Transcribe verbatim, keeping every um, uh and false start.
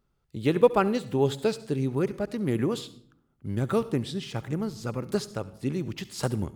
ییٚلہ بہٕ پننس دوستس ترٛیٚیہ وری پتہٕ میوٗلُس مےٚ گوٚو تٔمۍ سٕنٛز شکلہ منٛز زبردست تبدیلی وٕچھتھ صدمہ۔